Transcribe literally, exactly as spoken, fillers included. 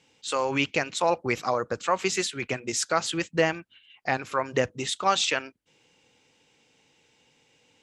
So we can talk with our petrophysicists, we can discuss with them, and from that discussion,